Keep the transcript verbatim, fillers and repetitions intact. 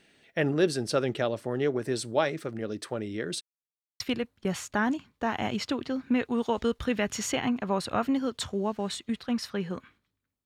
and lives in Southern California with his wife of nearly twenty years. Philip Yastani, der er i studiet med udråbet privatisering af vores offentlighed truer vores ytringsfrihed.